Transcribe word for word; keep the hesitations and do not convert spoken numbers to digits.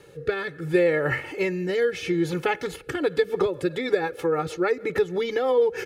back there in their shoes. In fact, it's kind of difficult to do that for us, right? Because we know